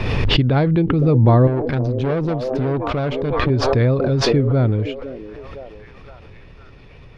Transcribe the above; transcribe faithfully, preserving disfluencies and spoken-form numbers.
He dived into the burrow, and the jaws of steel crashed at his tail as he vanished.